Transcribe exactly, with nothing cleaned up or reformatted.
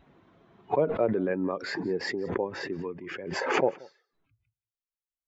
What are the landmarks near Singapore Civil Defence Force?